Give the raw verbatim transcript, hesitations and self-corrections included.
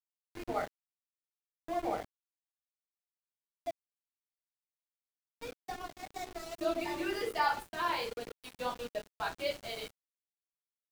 Three more. Four more. So if you do this outside, like you don't need the bucket and it